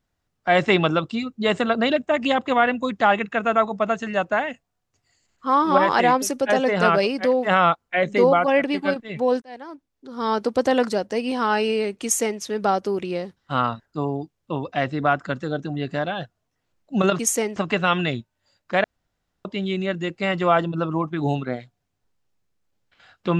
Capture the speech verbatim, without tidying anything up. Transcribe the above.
ऐसे ही मतलब कि जैसे लग, नहीं लगता कि आपके बारे में कोई टारगेट करता था, आपको पता चल जाता है। हाँ हाँ, वैसे ही आराम तो से पता ऐसे, लगता है हाँ तो भाई। दो ऐसे, हाँ ऐसे ही दो बात वर्ड भी करते कोई करते। बोलता है ना, हाँ तो पता लग जाता है कि हाँ ये किस सेंस में बात हो रही है। हाँ तो तो ऐसे ही बात करते करते मुझे कह रहा है, मतलब किस सेंस। सबके सामने ही कह रहा है, बहुत इंजीनियर देखे हैं जो आज मतलब रोड पे घूम रहे हैं। तो